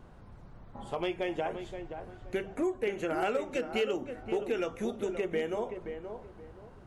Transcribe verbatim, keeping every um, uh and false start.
સમય કઈ જાય, કેટલું ટેન્શન. હાલો કે તે લો ઓકે લખ્યું તું કે બહેનો